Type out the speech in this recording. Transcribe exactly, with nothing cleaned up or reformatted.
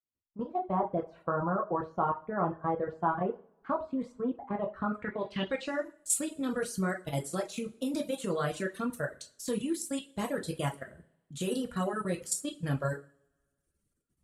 Need a bed that's firmer or softer on either side? Helps you sleep at a comfortable temperature? Sleep Number smart beds let you individualize your comfort, so you sleep better together. J D Power rates Sleep Number